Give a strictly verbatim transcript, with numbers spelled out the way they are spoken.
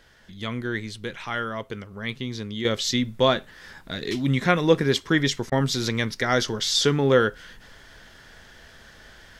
younger. He's a bit higher up in the rankings in the U F C, but uh, when you kind of look at his previous performances against guys who are similar